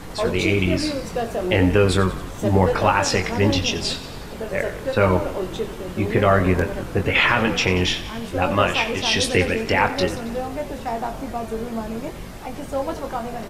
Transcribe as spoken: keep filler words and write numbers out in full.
for the eighties, and those are more classic vintages there. So you could argue that, that they haven't changed that much. It's just they've adapted. Thank you so much for coming.